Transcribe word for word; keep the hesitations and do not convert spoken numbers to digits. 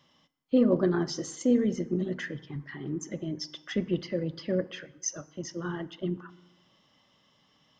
He organised a series of military campaigns against tributary territories of his large empire.